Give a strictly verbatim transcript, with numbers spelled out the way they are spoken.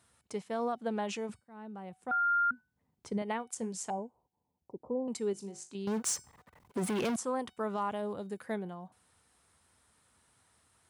to fill up the measure of crime by affronting, to denounce himself, to cling to his misdeeds, is the insolent bravado of the criminal.